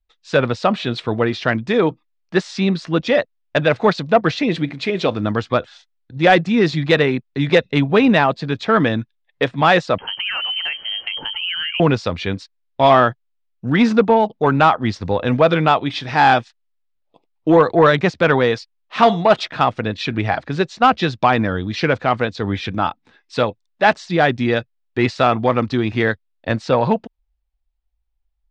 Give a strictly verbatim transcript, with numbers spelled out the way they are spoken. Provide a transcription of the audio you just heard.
set of assumptions for what he's trying to do, this seems legit. And then, of course, if numbers change, we can change all the numbers. But the idea is you get a you get a way now to determine if my assumptions, own assumptions, are reasonable or not reasonable, and whether or not we should have, or or I guess better way is, how much confidence should we have? Because it's not just binary. We should have confidence or we should not. So that's the idea based on what I'm doing here. And so I hope